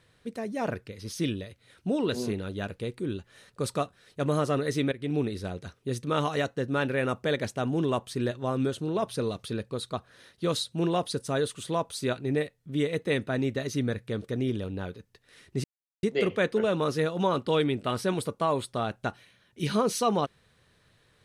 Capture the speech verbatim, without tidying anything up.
mitään järkeä, siis silleen. Mulle mm. siinä on järkeä kyllä, koska, ja mä oon saanut esimerkin mun isältä. Ja sitten mä ajattelin, että mä en reenaa pelkästään mun lapsille, vaan myös mun lapsen lapsille, koska jos mun lapset saa joskus lapsia, niin ne vie eteenpäin niitä esimerkkejä, mitkä niille on näytetty. Niin sitten niin. rupeaa tulemaan siihen omaan toimintaan semmoista taustaa, että ihan sama,